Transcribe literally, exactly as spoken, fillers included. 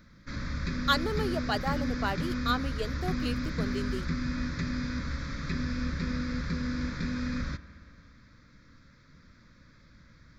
అన్నమయ్య పదాలను పాడి ఆమె ఎంతో కీర్తి పొందింది.